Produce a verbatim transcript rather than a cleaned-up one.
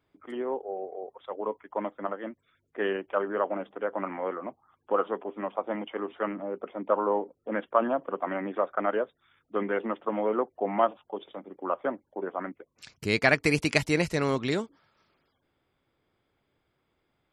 Clio o, o seguro que conocen a alguien que, que ha vivido alguna historia con el modelo, ¿no? Por eso pues nos hace mucha ilusión eh, presentarlo en España, pero también en Islas Canarias, donde es nuestro modelo con más coches en circulación, curiosamente. ¿Qué características tiene este nuevo Clio?